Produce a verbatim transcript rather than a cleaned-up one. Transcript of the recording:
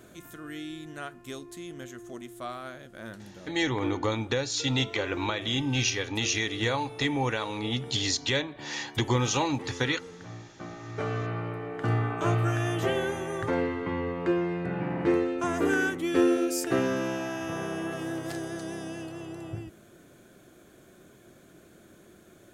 three not guilty, measure forty-five, and uh... Cameroun, Ouganda, Sénégal, Mali, Niger, Nigeria, Témorangi, Dizgan, de Gonzon, Tefriq.